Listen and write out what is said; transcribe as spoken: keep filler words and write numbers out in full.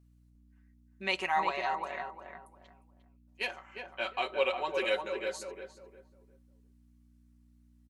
making our way out there. Yeah, yeah. Uh, I, what, one thing I've noticed